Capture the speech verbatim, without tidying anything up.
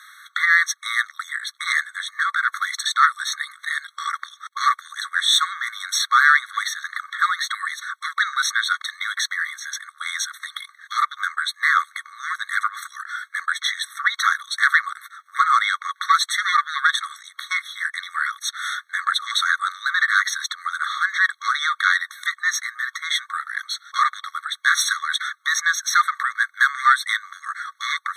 parents and leaders, and there's no better place to start listening than Audible. Audible is where so many inspiring voices and compelling stories open listeners up to new experiences and ways of thinking. Audible members now get more than ever before. Members choose three titles every month, one audiobook plus two Audible originals that you can't hear anywhere else. Members also have unlimited access to more than one hundred audio-guided fitness and meditation programs. Audible delivers bestsellers, business, self-improvement, memoirs, and more, all